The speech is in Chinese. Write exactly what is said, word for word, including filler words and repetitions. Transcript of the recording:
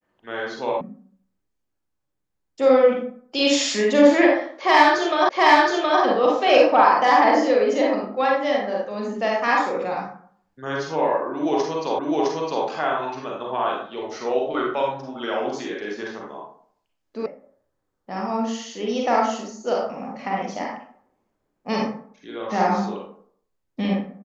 没错。就是第十，就是太阳之门，太阳之门很多废话，但还是有一些很关键的东西在他手上。没错，如果说走，如果说走太阳之门的话，有时候会帮助了解这些什么。对，然后十一到十四，我们看一下，嗯，十一到十四，嗯。